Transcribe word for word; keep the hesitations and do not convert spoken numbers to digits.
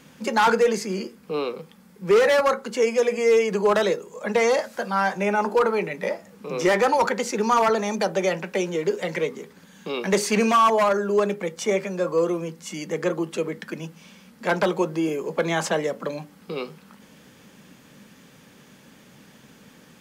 నాకు తెలిసి వేరే వర్క్ చేయగలిగే ఇది కూడా లేదు. అంటే నా నేను అనుకోవడం ఏంటంటే జగన్ ఒకటి సినిమా వాళ్ళని ఏం పెద్దగా ఎంటర్టైన్ చేయడు, ఎంకరేజ్ చేయడు. అంటే సినిమా వాళ్ళు అని ప్రత్యేకంగా గౌరవం ఇచ్చి దగ్గర కూర్చోబెట్టుకుని గంటల కొద్ది ఉపన్యాసాలు చెప్పడము,